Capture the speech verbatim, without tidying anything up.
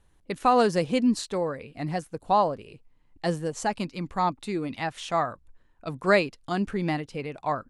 It follows a hidden story and has the quality, as the second impromptu in F sharp, of great, unpremeditated art.